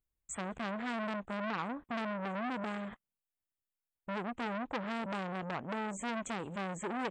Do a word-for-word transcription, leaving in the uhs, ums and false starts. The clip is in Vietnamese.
sáu tháng hai năm Quý Mão năm bốn mươi ba. Những tướng của hai bà là bọn Đô riêng chạy vào giữ huyện